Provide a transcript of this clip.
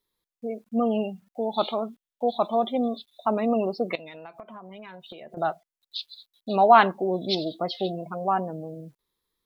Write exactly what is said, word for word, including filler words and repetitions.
เฮ้ย มึง กูขอโทษ กูขอโทษที่ ทำให้มึงรู้สึกอย่างงั้น แล้วก็ทำให้งานเสีย แต่แบบ เมื่อวานกูอยู่ประชุมทั้งวันน่ะมึง